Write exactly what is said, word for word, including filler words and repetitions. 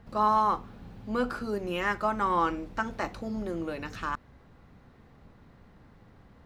ก็เมื่อคืนนี้ก็นอนตั้งแต่ทุ่มหนึ่งเลยนะคะ